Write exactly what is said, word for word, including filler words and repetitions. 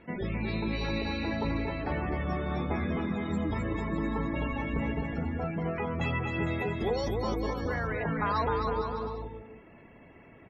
Wolf of the Prairie House.